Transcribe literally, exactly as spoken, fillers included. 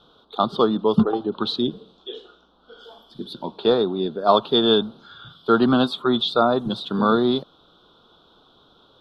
Council, are you both ready to proceed? Yes. Okay, we have allocated thirty minutes for each side. Mister Murray